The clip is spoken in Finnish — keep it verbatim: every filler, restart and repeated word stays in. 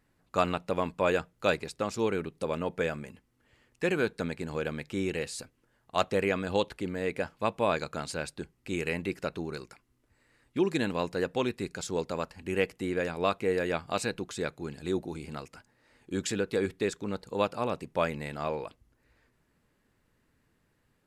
Kannattavampaa ja kaikesta on suoriuduttava nopeammin. Terveyttämmekin hoidamme kiireessä. Ateriamme hotkimme eikä vapaa-aikakaan säästy kiireen diktatuurilta. Julkinen valta ja politiikka suoltavat direktiivejä, lakeja ja asetuksia kuin liukuhihnalta. Yksilöt ja yhteiskunnat ovat alati paineen alla.